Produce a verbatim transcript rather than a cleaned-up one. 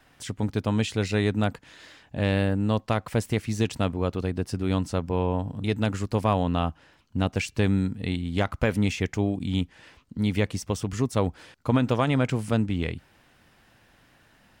trzy punkty, to myślę, że jednak no ta kwestia fizyczna była tutaj decydująca, bo jednak rzutowało na, na też tym, jak pewnie się czuł i, i w jaki sposób rzucał. Komentowanie meczów w N B A.